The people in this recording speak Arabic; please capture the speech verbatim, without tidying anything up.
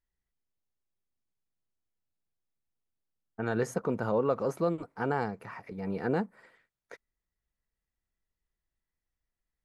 انا لسه كنت هقول لك اصلا، انا كح... يعني انا